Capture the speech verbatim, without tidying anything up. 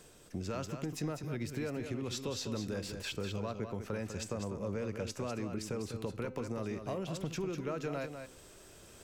zastupnicima. Registrirano ih je bilo sto sedamdeset, što je za ovakve konferencije stvarno velika stvar i u Briselu su to prepoznali. A ono što smo čuli od građana je